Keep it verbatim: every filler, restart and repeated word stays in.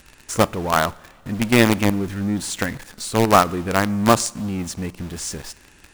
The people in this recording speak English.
slept a while, and began again with renewed strength, so loudly that I must needs make him desist.